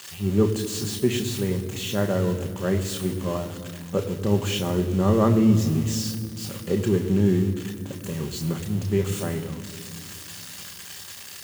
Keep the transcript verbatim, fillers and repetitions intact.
He looked suspiciously at the shadow of the great sweetbriar, but the dog showed no uneasiness, so Edward knew that there was nothing to be afraid of.